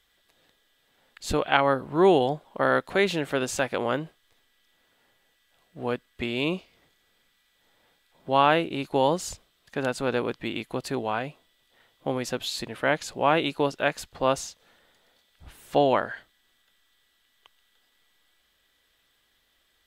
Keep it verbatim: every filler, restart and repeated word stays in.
So our rule, or our equation for the second one, would be y equals, because that's what it would be equal to, y, when we substitute for x, y equals x plus four.